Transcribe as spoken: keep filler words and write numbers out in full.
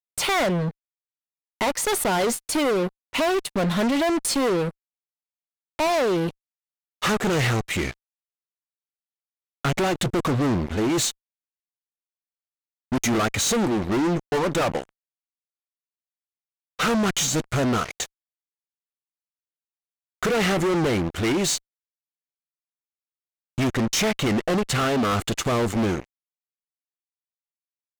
ten. Exercise two, page one hundred two. A. How can I help you? I'd like to book a room, please. Would you like a single room or a double? How much is it per night? Could I have your name, please? You can check in any time after twelve noon.